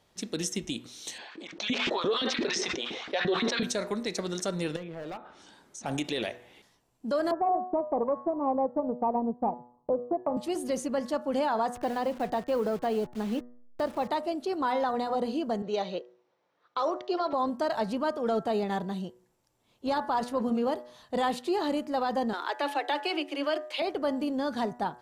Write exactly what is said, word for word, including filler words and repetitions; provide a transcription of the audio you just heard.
ची परिस्थिती, इथली कोरोनाची परिस्थिती या दोन्हीचा विचार करून त्याच्याबद्दलचा निर्णय घ्यायला सांगितलेला आहे. दोन हजार एकच्या सर्वोच्च न्यायालयाच्या निकालानुसार एकशे पंचवीस डेसिबलच्या पुढे आवाज करणारे फटाके उडवता येत नाहीत, तर फटाक्यांची माळ लावण्यावरही बंदी आहे. आऊट किंवा बॉम्ब तर अजिबात उडवता येणार नाही. या पार्श्वभूमीवर राष्ट्रीय हरित लवादानं आता फटाके विक्रीवर थेट बंदी न घालता